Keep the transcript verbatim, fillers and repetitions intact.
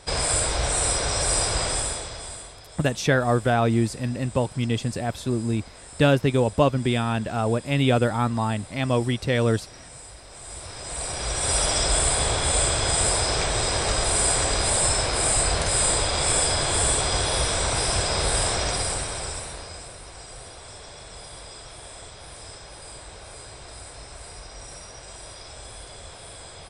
that share our values, and, and Bulk Munitions absolutely does. They go above and beyond uh, what any other online ammo retailers